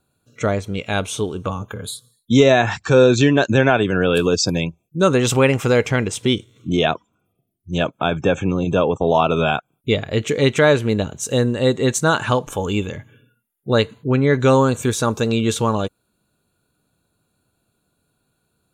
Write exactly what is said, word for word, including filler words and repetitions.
drives me absolutely bonkers. Yeah, because you're not. They're not even really listening. No, they're just waiting for their turn to speak. Yep, yep. I've definitely dealt with a lot of that. Yeah, it it drives me nuts, and it, it's not helpful either. Like when you're going through something, you just want to like